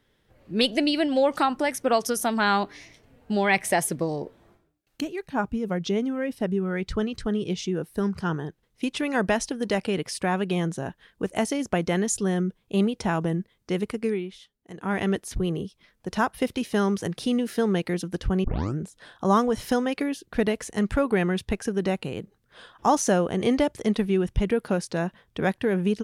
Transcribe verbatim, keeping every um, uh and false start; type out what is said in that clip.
make them even more complex, but also somehow more accessible. Get your copy of our January February twenty twenty issue of Film Comment, featuring our Best of the Decade extravaganza, with essays by Dennis Lim, Amy Taubin, Devika Girish, and R. Emmett Sweeney, the top fifty films and key new filmmakers of the twenty tens, along with filmmakers, critics, and programmers' picks of the decade. Also, an in-depth interview with Pedro Costa, director of Vida